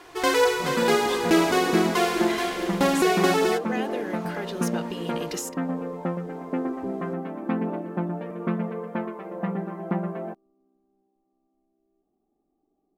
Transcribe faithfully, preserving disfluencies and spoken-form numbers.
you're rather incredulous about being a just.